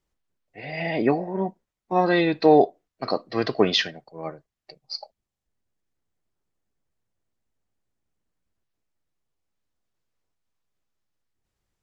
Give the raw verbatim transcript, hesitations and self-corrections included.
えー、ヨーロッパで言うと、なんかどういうところ印象に残られてますか？